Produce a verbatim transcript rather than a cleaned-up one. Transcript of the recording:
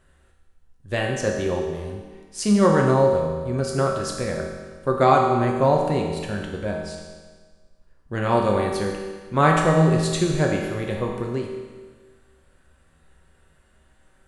Then said the old man, "Señor Rinaldo, you must not despair, for God will make all things turn to the best." Rinaldo answered, "My trouble is too heavy for me to hope relief."